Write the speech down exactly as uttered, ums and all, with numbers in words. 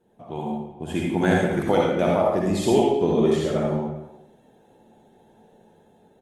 fatto così com'è, perché poi la parte di sotto dove c'erano